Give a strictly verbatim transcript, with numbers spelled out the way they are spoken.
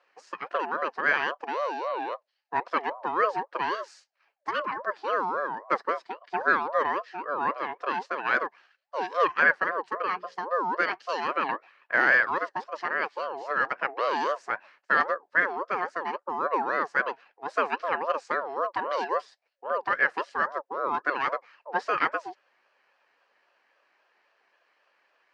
Esse vitamina aqui entra, entra de dois em três. Tudo aqui é uma das coisas que, que veio durante o Uber em três, tá ligado? E agora falando sobre a questão do Uber aqui, velho. É, uma das coisas que deixaram aqui zoada também é essa. Falando perguntas sobre o Uber, sabe? Você vê que realmente eles são muito amigos, muito aficionados com o Uber, tá ligado? Você abre assim.